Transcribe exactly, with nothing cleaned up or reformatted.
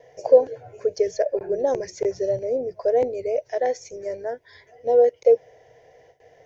ko kugeza ubu nta masezerano y'imikoranire arasinyana n'abategura